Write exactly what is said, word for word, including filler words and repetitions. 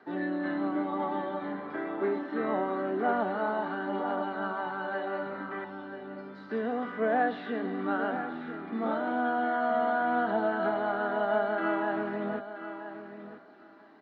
with your light, still fresh in my mind.